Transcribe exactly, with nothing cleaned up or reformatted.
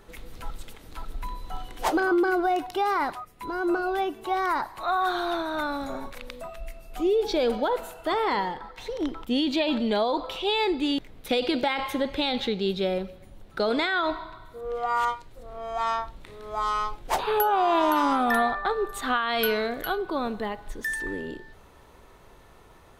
Mama, wake up! Mama, wake up! Oh. D J, what's that? Pete. D J, no candy. Take it back to the pantry, D J. Go now. Oh, I'm tired. I'm going back to sleep.